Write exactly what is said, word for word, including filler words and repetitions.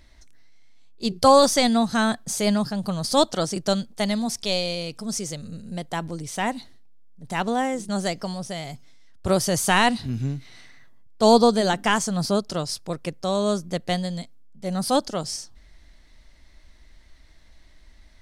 Y todos se enojan, se enojan con nosotros y ton, tenemos que, ¿cómo se dice? Metabolizar. Metabolize, no sé cómo se... Procesar uh-huh. todo de la casa nosotros, porque todos dependen de nosotros.